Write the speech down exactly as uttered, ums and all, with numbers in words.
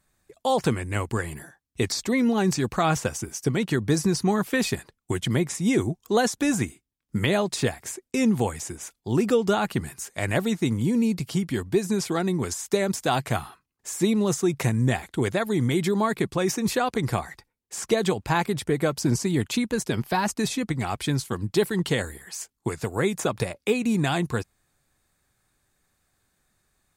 Ultimate no-brainer. It streamlines your processes to make your business more efficient, which makes you less busy. Mail checks, invoices, legal documents, and everything you need to keep your business running with Stamps dot com. Seamlessly connect with every major marketplace and shopping cart. Schedule package pickups and see your cheapest and fastest shipping options from different carriers with rates up to eighty-nine percent.